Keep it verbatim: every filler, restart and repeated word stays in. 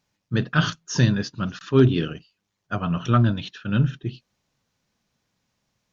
Mit achtzehn ist man volljährig, aber noch lange nicht vernünftig.